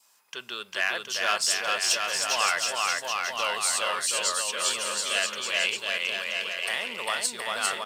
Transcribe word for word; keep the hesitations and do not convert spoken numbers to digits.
To do that, just smart, smart, smart, go so, so, so, in that way, and once you, once you